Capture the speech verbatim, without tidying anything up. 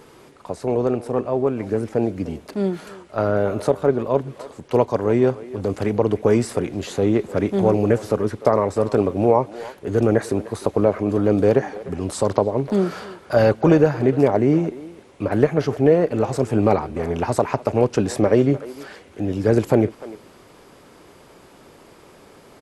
خاصه هو ده الانتصار الاول للجهاز الفني الجديد. آه انتصار خارج الارض في بطوله قاريه قدام فريق برده كويس، فريق مش سيء، فريق مم. هو المنافس الرئيسي بتاعنا على صداره المجموعه. قدرنا نحسم القصه كلها الحمد لله امبارح بالانتصار طبعا. آه كل ده هنبني عليه مع اللي احنا شفناه اللي حصل في الملعب، يعني اللي حصل حتى في ماتش الاسماعيلي ان الجهاز الفني